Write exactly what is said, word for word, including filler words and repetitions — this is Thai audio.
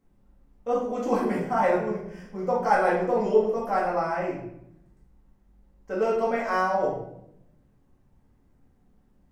เออกูก็ช่วยไม่ได้แล้วมึงมึงต้องการอะไรมึงต้องรู้มึงต้องการอะไรจะเลิกก็ไม่เอา